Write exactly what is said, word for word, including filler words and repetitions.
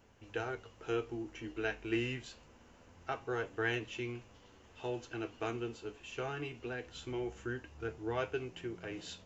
dark purple to black leaves, upright branching, holds an abundance of shiny black small fruit that ripen to a